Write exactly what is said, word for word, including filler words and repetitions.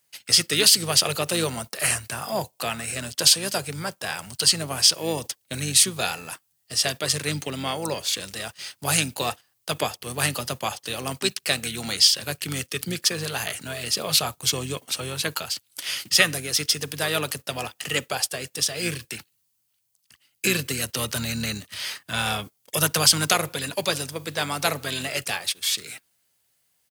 Ja sitten jossakin vaiheessa alkaa tajuamaan, että eihän tämä olekaan niin hieno. Tässä on jotakin mätää, mutta siinä vaiheessa oot jo niin syvällä, että sä et pääse rimpuilemaan ulos sieltä ja vahinkoa tapahtuu ja vahinkoa tapahtuu ja ollaan pitkäänkin jumissa. Ja kaikki miettii, että miksei se lähde. No ei se osaa, kun se on jo, se on jo sekas. Sen takia sitten siitä pitää jollakin tavalla repästä itsensä irti. Irti ja tuota niin, niin äh, otettava semmoinen tarpeellinen, opeteltava pitämään tarpeellinen etäisyys siihen.